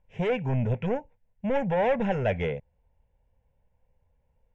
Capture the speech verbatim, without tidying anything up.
সেই গোন্ধটো মোৰ বৰ ভাল লাগে